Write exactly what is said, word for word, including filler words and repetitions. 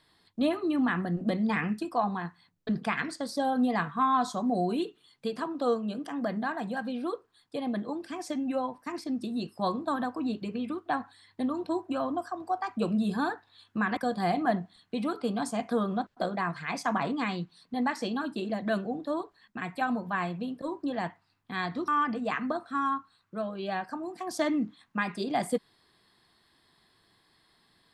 Nếu như mà mình bệnh nặng chứ còn mà mình cảm sơ sơ như là ho, sổ mũi thì thông thường những căn bệnh đó là do virus, cho nên mình uống kháng sinh vô, kháng sinh chỉ diệt khuẩn thôi, đâu có diệt được virus đâu, nên uống thuốc vô nó không có tác dụng gì hết. Mà nó cơ thể mình, virus thì nó sẽ thường nó tự đào thải sau bảy ngày, nên bác sĩ nói chị là đừng uống thuốc mà cho một vài viên thuốc như là, à, thuốc ho để giảm bớt ho, rồi, à, không uống kháng sinh mà chỉ là xịt